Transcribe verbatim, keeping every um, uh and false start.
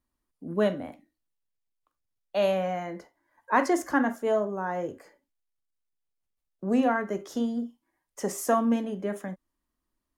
women. And I just kind of feel like we are the key to so many different